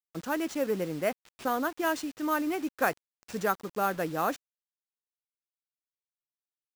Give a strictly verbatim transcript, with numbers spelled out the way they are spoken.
Antalya çevrelerinde sağanak yağış ihtimaline dikkat. Sıcaklıklarda yağış